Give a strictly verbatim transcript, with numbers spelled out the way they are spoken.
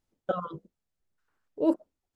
No. Uf,